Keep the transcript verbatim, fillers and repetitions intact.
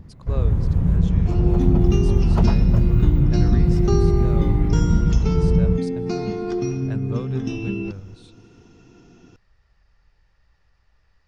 It's closed, as usual, on Christmas Day, and a racing snow that heaped the steps and roof, and loaded the windows.